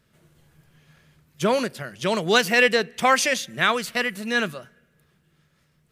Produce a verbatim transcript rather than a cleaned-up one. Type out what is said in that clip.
Jonah turns. Jonah was headed to Tarshish. Now he's headed to Nineveh.